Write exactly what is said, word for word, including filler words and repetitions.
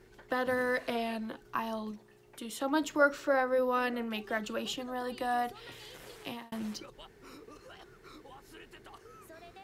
better, and I'll do so much work for everyone and make graduation really good. And